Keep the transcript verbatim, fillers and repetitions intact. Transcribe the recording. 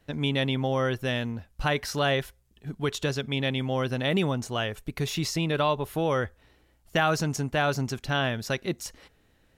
mean any more than Pike's life, which doesn't mean any more than anyone's life, because she's seen it all before thousands and thousands of times. Like, it's